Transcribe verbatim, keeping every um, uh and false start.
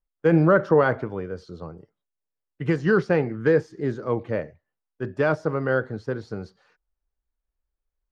then retroactively this is on you. Because you're saying this is okay. The deaths of American citizens,